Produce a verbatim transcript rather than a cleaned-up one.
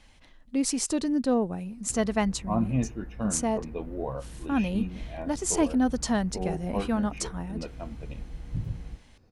Lucy stood in the doorway instead of entering On his return and said, from the war, Fanny, let us take another turn together if you're not tired.